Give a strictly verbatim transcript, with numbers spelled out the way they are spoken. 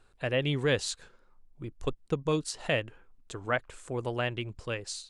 At any risk, we put the boat's head direct for the landing place.